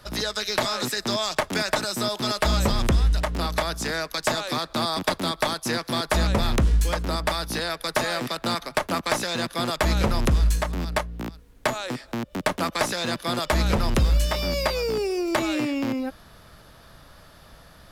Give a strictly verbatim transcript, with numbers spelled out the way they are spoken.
Viva que quando aceitou, perde atenção quando ela tá safada. Taca, tcheca, tcheca, taca, taca, tcheca, tcheca. Oi, taca, tcheca, tcheca, taca, taca xereca na pica, não para. Taca xereca na pica, não para.